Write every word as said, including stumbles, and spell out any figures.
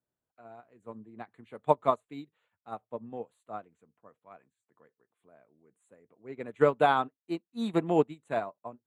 uh, is on the Nat Coombs Show podcast feed uh, for more stylings and profilings, as the great Ric Flair would say. But we're going to drill down in even more detail on